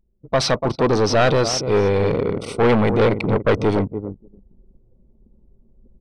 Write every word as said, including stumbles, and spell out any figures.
passar por todas as áreas. É, foi uma ideia que meu pai teve